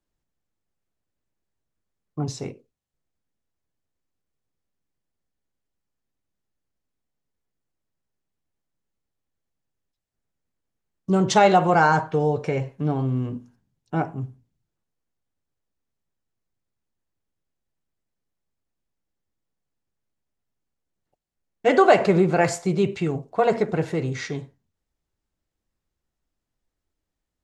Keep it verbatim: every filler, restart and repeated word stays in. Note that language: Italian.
Ma sì. Non ci hai lavorato, che non... ah, e dov'è che vivresti di più? Qual è che preferisci?